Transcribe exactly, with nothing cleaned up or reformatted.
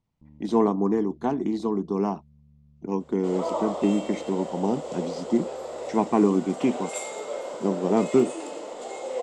Ils ont la monnaie locale et ils ont le dollar. Donc, euh, c'est un pays que je te recommande à visiter. Tu ne vas pas le regretter, quoi. Donc, voilà un peu.